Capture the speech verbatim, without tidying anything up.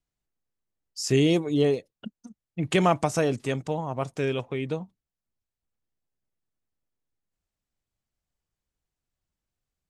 Sí, y, eh, ¿en qué más pasa el tiempo, aparte de los jueguitos?